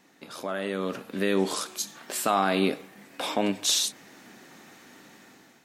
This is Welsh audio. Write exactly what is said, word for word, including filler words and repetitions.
Chwaraewr fuwch, thai, pont.